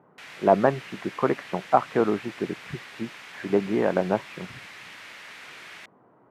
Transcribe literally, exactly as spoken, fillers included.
La magnifique collection archéologique de Christie fut léguée à la nation.